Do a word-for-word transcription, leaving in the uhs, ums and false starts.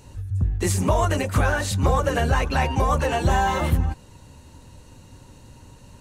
This is more than a crush, more than a like, like more than a love.